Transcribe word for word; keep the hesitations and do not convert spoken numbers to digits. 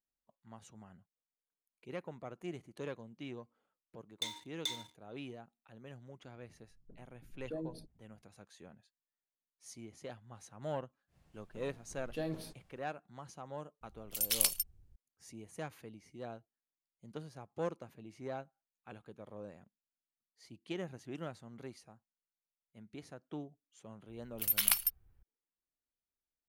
más humano. Quería compartir esta historia contigo porque considero que nuestra vida, al menos muchas veces, es reflejo James. de nuestras acciones. Si deseas más amor, lo que debes hacer James. es crear más amor a tu alrededor. Si deseas felicidad, entonces aporta felicidad a los que te rodean. Si quieres recibir una sonrisa, empieza tú sonriendo a los demás.